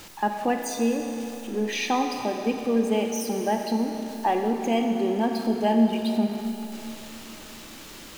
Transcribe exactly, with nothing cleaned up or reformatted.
À Poitiers, le chantre déposait son bâton à l'autel de Notre-Dame du Tronc.